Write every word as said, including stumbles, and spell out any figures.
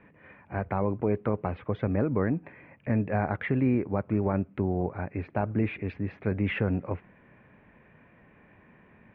Uh, tawag po ito Pasko sa Melbourne. And uh, actually, what we want to uh, establish is this tradition of